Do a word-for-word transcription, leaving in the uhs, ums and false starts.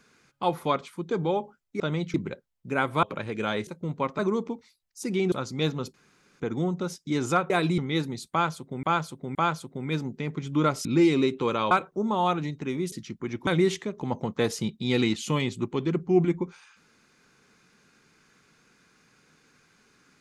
ao Forte Futebol e também Tibra. Gravar para regrar esta com porta-grupo, seguindo as mesmas perguntas e exatamente ali o mesmo espaço, com passo, com passo, com o mesmo tempo de duração. Lei eleitoral, uma hora de entrevista, tipo de jornalística, como acontece em eleições do poder público.